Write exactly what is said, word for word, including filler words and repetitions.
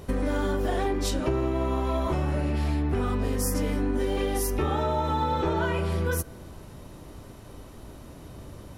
Love and joy promised in this boy.